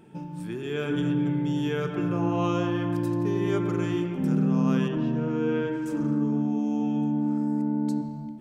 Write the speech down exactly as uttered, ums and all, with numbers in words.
Wer in mir bleibt, der bringt